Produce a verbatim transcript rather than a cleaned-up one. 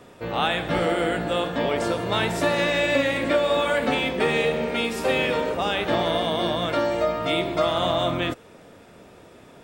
I've heard the voice of my Savior, he bid me still fight on. He promised